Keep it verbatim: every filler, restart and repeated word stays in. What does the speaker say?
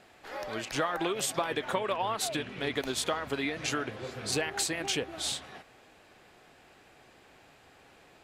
It was jarred loose by Dakota Austin, making the start for the injured Zach Sanchez.